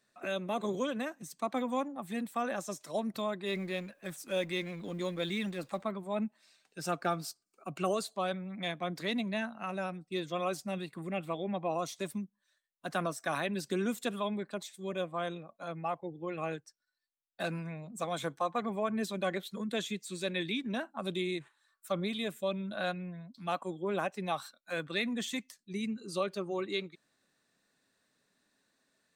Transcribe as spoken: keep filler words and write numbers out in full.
Äh, Marco Rose, ne, ist Papa geworden, auf jeden Fall. Erst das Traumtor gegen den F äh, gegen Union Berlin und der ist Papa geworden. Deshalb gab's Applaus beim, äh, beim Training, ne? Alle haben, die Journalisten haben sich gewundert, warum, aber Horst Steffen hat dann das Geheimnis gelüftet, warum geklatscht wurde, weil äh, Marco Gröll halt, ähm, sagen wir schon, Papa geworden ist. Und da gibt es einen Unterschied zu Sennelin, ne? Also die Familie von ähm, Marco Gröll hat ihn nach äh, Bremen geschickt. Lien sollte wohl irgendwie